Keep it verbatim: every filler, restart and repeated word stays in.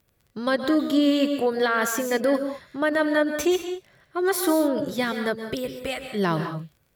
ꯃꯗꯨꯒꯤ ꯀꯣꯝꯂꯥꯁꯤꯡ ꯑꯗꯨ ꯃꯅꯝ ꯅꯝꯊꯤ ꯑꯃꯁꯨꯡ ꯌꯥꯝꯅ ꯄꯦꯠ ꯄꯦꯠ ꯂꯥꯎꯏ꯫